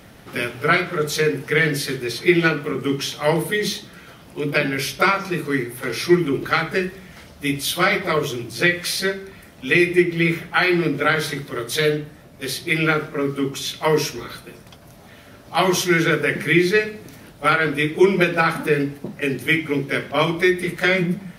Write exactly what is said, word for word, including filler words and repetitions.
der drei Prozent Grenze des Inlandprodukts auf ist und eine staatliche Verschuldung hatte, die zweitausendsechs lediglich einunddreißig Prozent des Inlandprodukts ausmachte. Auslöser der Krise waren die unbedachte Entwicklung der Bautätigkeit